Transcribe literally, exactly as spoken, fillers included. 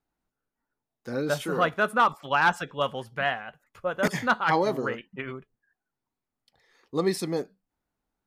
That is that's true. Like, that's not Vlasic levels bad, but that's not However, great, dude. Let me submit